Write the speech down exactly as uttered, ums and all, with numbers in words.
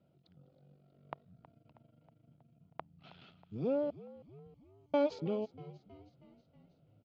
There's no